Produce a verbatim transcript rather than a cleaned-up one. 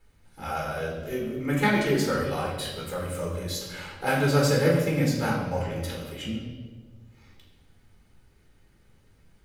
Uh, it, mechanically, it's very light, but very focused. And as I said, everything is about modelling television.